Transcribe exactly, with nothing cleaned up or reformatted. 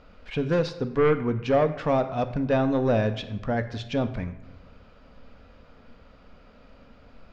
To this, the bird would jog-trot up and down the ledge and practice jumping.